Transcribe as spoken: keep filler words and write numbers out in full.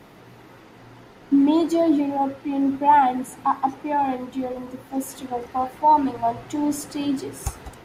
Major European bands are appearing during the festival, performing on two stages.